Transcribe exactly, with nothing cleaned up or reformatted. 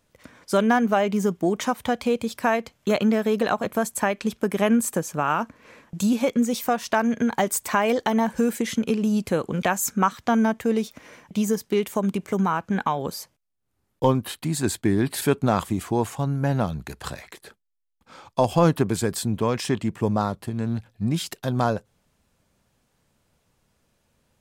sondern weil diese Botschaftertätigkeit ja in der Regel auch etwas zeitlich Begrenztes war. Die hätten sich verstanden als Teil einer höfischen Elite und das macht dann natürlich dieses Bild vom Diplomaten aus. Und dieses Bild wird nach wie vor von Männern geprägt. Auch heute besetzen deutsche Diplomatinnen nicht einmal